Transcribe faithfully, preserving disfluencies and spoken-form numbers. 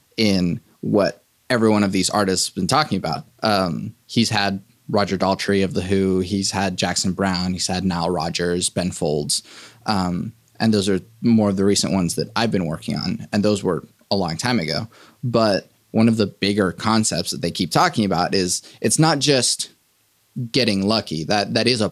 in what every one of these artists has been talking about. Um, he's had Roger Daltrey of The Who. He's had Jackson Browne. He's had Nile Rodgers, Ben Folds. Um, and those are more of the recent ones that I've been working on. And those were a long time ago. But one of the bigger concepts that they keep talking about is it's not just getting lucky. That that is a